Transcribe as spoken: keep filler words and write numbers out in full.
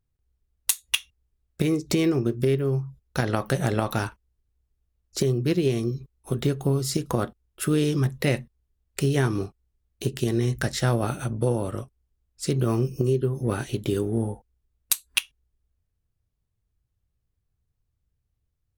Piny tye nongo bedo ka lokke aloka. Ceng bino ryeny odiko ci kot cwer matek ki yamo i kine ka cawa aboro ci dong ngido wa i dye wor.